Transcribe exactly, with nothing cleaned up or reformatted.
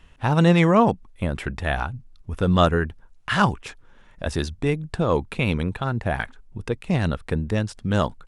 "Haven't any rope," answered Tad, with a muttered "ouch" as his big toe came in contact with the can of condensed milk.